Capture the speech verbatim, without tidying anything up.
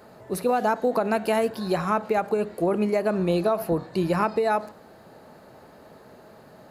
उसके बाद आपको करना क्या है कि यहाँ पे आपको एक कोड मिल जाएगा मेगा फोर्टी। यहाँ पे आप